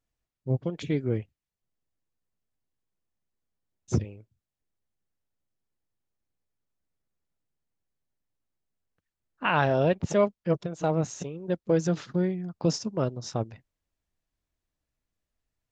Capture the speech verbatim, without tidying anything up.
Vou contigo aí. Sim. Ah, antes eu, eu pensava assim, depois eu fui acostumando, sabe?